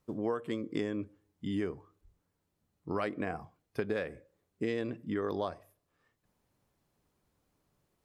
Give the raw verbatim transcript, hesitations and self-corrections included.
working in you right now, today, in your life.